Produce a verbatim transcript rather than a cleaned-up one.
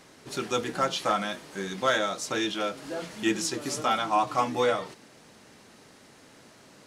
Twitter'da birkaç tane e, bayağı sayıca yedi sekiz tane Hakan Boya